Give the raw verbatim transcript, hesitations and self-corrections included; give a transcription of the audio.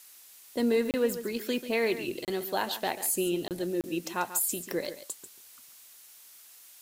The movie was briefly parodied in a flashback scene of the movie Top Secret!